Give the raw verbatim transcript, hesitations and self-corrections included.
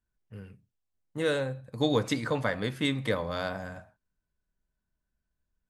Ừ. Như gu của chị không phải mấy phim kiểu à,